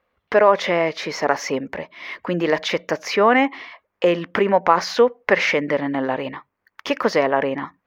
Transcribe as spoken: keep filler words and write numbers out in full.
però c'è, ci sarà sempre, quindi l'accettazione è il primo passo per scendere nell'arena. Che cos'è l'arena?